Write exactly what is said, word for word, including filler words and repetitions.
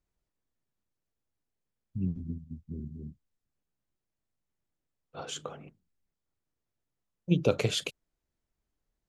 うんうんうんうんうん。確かに。見た景色